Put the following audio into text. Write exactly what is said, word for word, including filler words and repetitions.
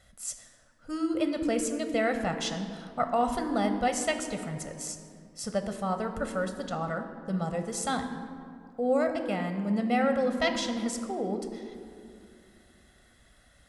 who, in the placing of their affection, are often led by sex differences, so that the father prefers the daughter, the mother the son. Or, again, when the marital affection has cooled,